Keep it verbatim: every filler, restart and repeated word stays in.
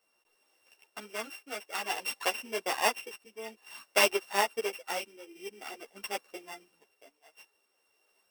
Ansonsten ist eine entsprechende Beaufsichtigung bei Gefahr für das eigene Leben eine unverzwingliche Notwendigkeit.